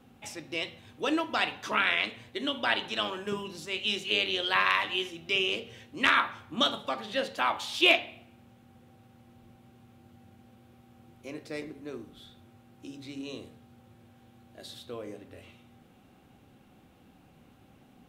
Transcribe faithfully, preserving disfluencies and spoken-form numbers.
accident. Wasn't nobody crying. Didn't nobody get on the news and say, is Eddie alive? Is he dead? Nah, motherfuckers just talk shit. Entertainment News, E G N. That's the story of the day.